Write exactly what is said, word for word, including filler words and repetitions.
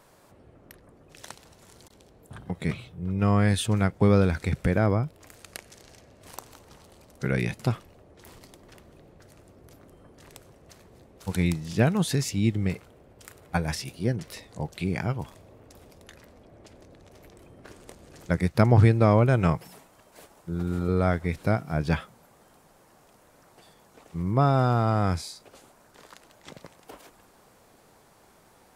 Ok, no es una cueva de las que esperaba, pero ahí está. Ok, ya no sé si irme a la siguiente o qué hago. La que estamos viendo ahora no. La que está allá. Más...